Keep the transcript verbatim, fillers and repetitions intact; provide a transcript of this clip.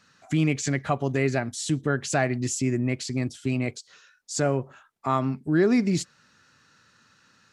Phoenix in a couple of days. I'm super excited to see the Knicks against Phoenix. So um, really these